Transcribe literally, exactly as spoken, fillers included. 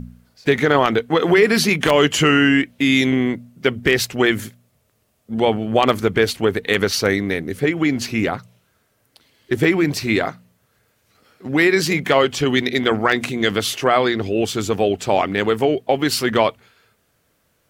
They're going to under. Where does he go to in the best we've, well, one of the best we've ever seen then? If he wins here, if he wins here, where does he go to in, in the ranking of Australian horses of all time? Now, we've all obviously got